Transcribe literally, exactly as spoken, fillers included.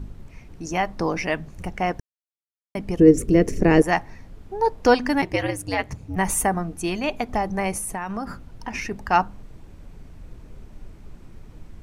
Я тоже. Какая на первый взгляд фраза. Но только на первый взгляд. На самом деле это одна из самых ошибок